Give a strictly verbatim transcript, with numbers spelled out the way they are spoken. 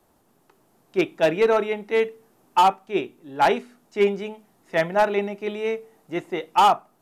कि career oriented आपके life changing seminar लेने के लिए, जिससे आप